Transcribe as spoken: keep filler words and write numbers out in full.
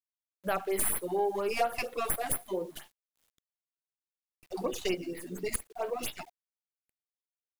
da pessoa e aquele processo todo. Eu gostei disso, não sei se você vai gostar.